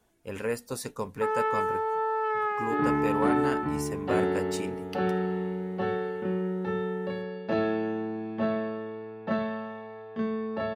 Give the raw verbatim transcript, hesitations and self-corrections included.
El resto se completa con recluta peruana y se embarca a Chile.